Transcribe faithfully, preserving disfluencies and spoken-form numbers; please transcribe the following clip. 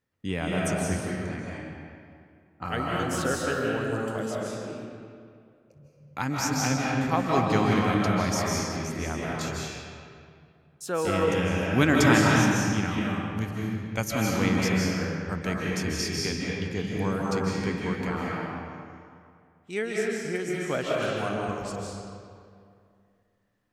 Yeah, that's a super Yes. big thing. Are you Um, gonna surf it more than twice a week? I'm s I'm probably going about twice a week is the average. So And, uh, wintertime is, you know, we've that's when the waves are are bigger too, so you get you get worked, you get a big workout. here's here's the question I want to pose.